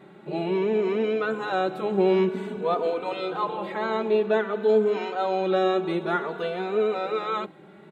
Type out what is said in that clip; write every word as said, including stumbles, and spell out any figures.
أمهاتهم وأولو الأرحام بعضهم أولى ببعض